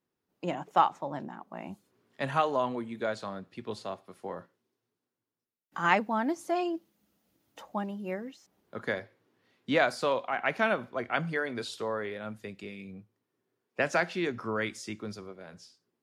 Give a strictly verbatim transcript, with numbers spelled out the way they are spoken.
you know, thoughtful in that way. And how long were you guys on PeopleSoft before? I want to say twenty years. Okay. Yeah. So I, I kind of like, I'm hearing this story and I'm thinking that's actually a great sequence of events.